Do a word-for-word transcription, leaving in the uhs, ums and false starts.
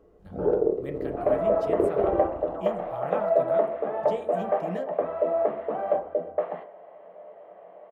ᱢᱮᱱᱠᱷᱟᱱ ᱰᱨᱟᱭᱵᱷᱤᱝ ᱪᱮᱫ ᱥᱟᱞᱟᱜ ᱤᱧ ᱦᱟᱦᱟᱲᱟ ᱟᱠᱟᱱᱟ ᱡᱮ ᱤᱧ ᱛᱤᱱᱟᱹᱜ